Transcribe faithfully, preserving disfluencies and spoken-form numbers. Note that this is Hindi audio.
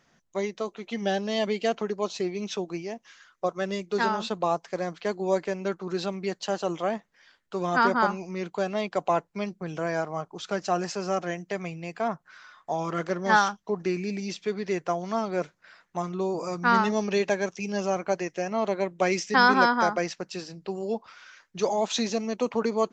वही तो, क्योंकि मैंने अभी क्या थोड़ी बहुत सेविंग्स हो गई है, और मैंने एक दो जनों हाँ से बात करें, अब क्या गोवा के अंदर टूरिज्म भी अच्छा चल रहा है। तो वहां पे हाँ अपन, हाँ। मेरे को है ना एक अपार्टमेंट मिल रहा है यार वहाँ, उसका चालीस हजार रेंट है महीने का। और अगर मैं हाँ उसको डेली लीज पे भी देता हूँ ना, अगर मान लो हाँ मिनिमम रेट अगर तीन हजार का देता है ना, और अगर बाईस दिन हाँ भी हाँ लगता है, हाँ। बाईस पच्चीस दिन, तो वो जो ऑफ सीजन में तो थोड़ी बहुत